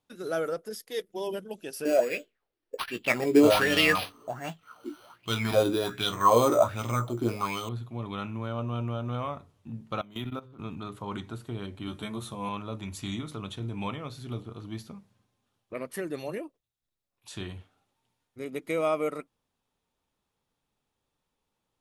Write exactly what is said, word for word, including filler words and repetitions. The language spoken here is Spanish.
La verdad es que puedo ver lo que sea, ¿eh? Y también veo Ah, series. no. Ajá. Pues mira, de terror, hace rato que no veo así como alguna nueva, nueva, nueva, nueva. Para mí las, las favoritas que, que yo tengo son las de Insidious, La Noche del Demonio, no sé si las has visto. ¿La noche del demonio? Sí. ¿De, de qué va a haber?